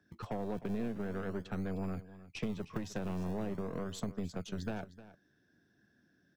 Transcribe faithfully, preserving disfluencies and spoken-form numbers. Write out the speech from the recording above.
call up an integrator every time they want to change a preset on a light or, or something such as that.